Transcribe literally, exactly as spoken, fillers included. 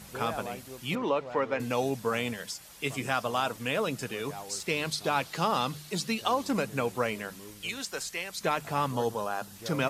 company. You look for the no-brainers. If you have a lot of mailing to do, Stamps dot com is the ultimate no-brainer. Use the Stamps dot com mobile app to mail